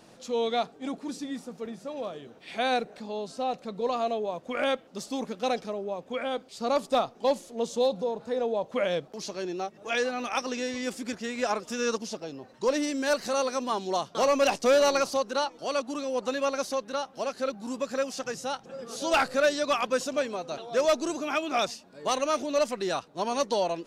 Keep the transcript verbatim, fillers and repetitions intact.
jooga inuu kursigiisa fadhiisan waayo xeerka hoosaadka golahana waa ku ceeb dastuurka qarankana waa ku ceeb sharafta qof la soo doortayna waa ku ceeb u shaqaynayna waxaynaanu aqligayga iyo fikirkayga aragtidayda ku shaqayno golihii meel kale laga maamulaa qola madaxtooyada laga soo diraa qola guriga wadani baa laga soo diraa qola kale guruuba kale u shaqaysaa subax kale iyagoo cabaysan ma yimaadaan dee waa gruubka maxamuud xaafi baarlamaanku nala fadhiyaa lamana dooran